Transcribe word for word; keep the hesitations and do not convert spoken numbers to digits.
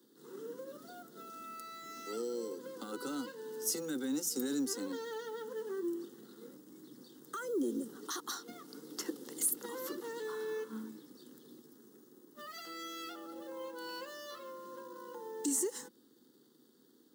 Oo. Hakan, silme beni, silerim seni. Anneni. Aa, tövbe estağfurullah. Bizi?